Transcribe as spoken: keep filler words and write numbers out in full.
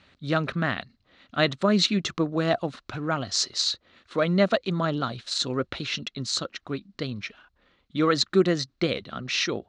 Young man, I advise you to beware of paralysis, for I never in my life saw a patient in such great danger. You're as good as dead, I'm sure."